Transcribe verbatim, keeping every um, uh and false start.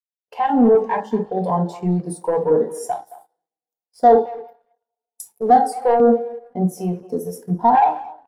can Rook actually hold on to the scoreboard itself? So let's go and see if does this compile.